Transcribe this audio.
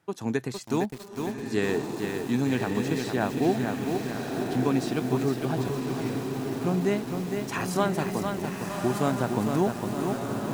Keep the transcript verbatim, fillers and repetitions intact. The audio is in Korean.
정대택 씨도, 정대택 씨도 이제, 이제 윤석열 장관 실시하고 김건희 씨를 고소를 또 하죠. 그런데, 그런데 자수한 사건, 고소한 사건도